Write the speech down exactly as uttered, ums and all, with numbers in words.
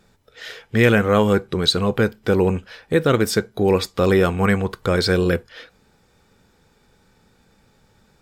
Mielen rauhoittumisen opettelun ei tarvitse kuulostaa liian monimutkaiselle,